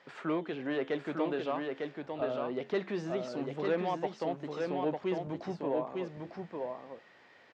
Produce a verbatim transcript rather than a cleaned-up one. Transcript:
Flow que j'ai lu il y a quelques temps déjà. Il y a quelques temps déjà. Il y a quelques idées qui sont vraiment importantes et qui sont reprises beaucoup pour